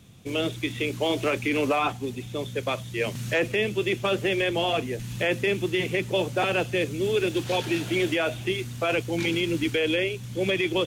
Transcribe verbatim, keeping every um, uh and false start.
irmãs que se encontram aqui no Largo de São Sebastião. É tempo de fazer memória, é tempo de recordar a ternura do pobrezinho de Assis para com o menino de Belém, como ele